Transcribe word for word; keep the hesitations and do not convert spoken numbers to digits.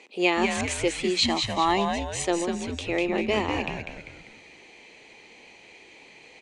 He asks if he shall find someone to carry my bag.